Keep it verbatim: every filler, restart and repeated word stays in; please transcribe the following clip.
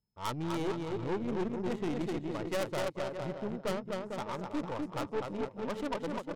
आम्ही एक नवी निर्मिती शैली शिकपाची आसा जी तुमकां सामकी कोस्ताकोतली अशें म्हाका दिसता.